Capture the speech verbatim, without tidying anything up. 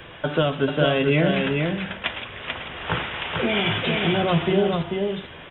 That's off the side here. Yeah, get the metal off the other.